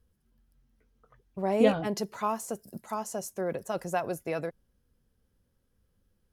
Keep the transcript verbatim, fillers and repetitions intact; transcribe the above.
Right? Yeah. And to process process through it itself, 'cause that was the other